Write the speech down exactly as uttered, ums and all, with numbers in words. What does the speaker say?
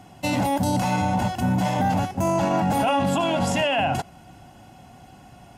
Танцуют все!